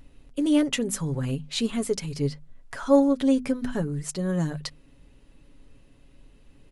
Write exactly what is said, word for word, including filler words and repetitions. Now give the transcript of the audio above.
In the entrance hallway, she hesitated, coldly composed and alert.